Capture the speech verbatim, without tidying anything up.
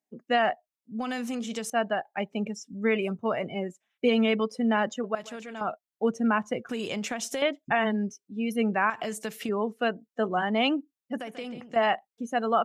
that one of the things you just said that I think is really important is being able to nurture where children are automatically interested and using that as the fuel for the learning. Because I think that you said a lot of